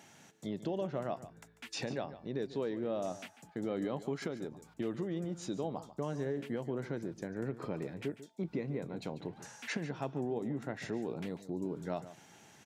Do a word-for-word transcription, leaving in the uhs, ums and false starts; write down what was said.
你多多少少前掌你得做一个这个圆弧设计嘛，有助于你启动嘛。中华鞋圆弧的设计简直是可怜，就是一点点的角度，甚至还不如我预帅十五的那个弧度，你知道。